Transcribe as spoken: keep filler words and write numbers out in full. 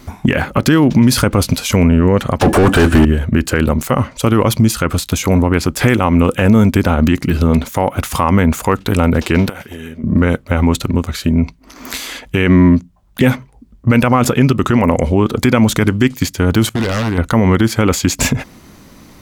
Ja, og det er jo misrepræsentation i øvrigt, apropos det, vi, vi talte om før, så er det jo også misrepræsentation, hvor vi altså taler om noget andet end det, der er virkeligheden, for at fremme en frygt eller en agenda øh, med, med at have modstand mod vaccinen. Øhm, ja, men der var altså intet bekymrende overhovedet, og det der måske er det vigtigste, og det er jo selvfølgelig ærgerligt, at jeg kommer med det til allersidst,